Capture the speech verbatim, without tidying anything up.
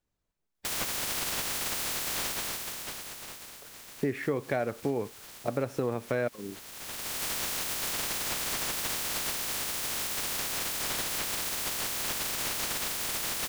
Fechou, cara. Pô, abração, Rafael.